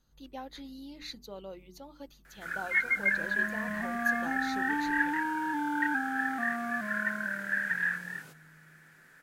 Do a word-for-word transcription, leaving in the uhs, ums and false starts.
地标之一是坐落于综合体前的中国哲学家孔子的十五尺亭。